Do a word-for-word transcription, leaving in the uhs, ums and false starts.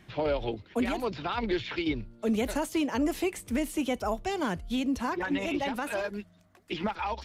Feuerung. Und Wir jetzt, haben uns warm geschrien. Und jetzt hast du ihn angefixt. Willst du jetzt auch, Bernhard? Jeden Tag ja, in nee, irgendein hab, Wasser? Ähm, ich mache auch